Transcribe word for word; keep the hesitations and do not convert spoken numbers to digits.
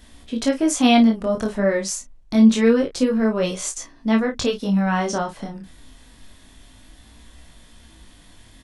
She took his hand in both of hers and drew it to her waist, never taking her eyes off him.